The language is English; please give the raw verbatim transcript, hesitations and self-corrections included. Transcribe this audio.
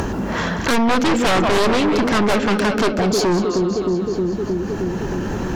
I'm looking for a boy named to come back from Khatib and Su.